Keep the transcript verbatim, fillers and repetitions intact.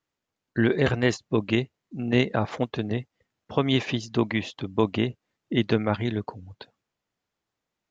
Le Ernest Boguet naît à Fontenay, premier fils d'Auguste Boguet et de Marie Lecomte.